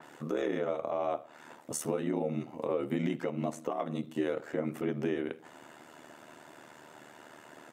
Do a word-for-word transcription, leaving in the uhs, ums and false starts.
Дэя о своем великом наставнике Хэмфри Дэви.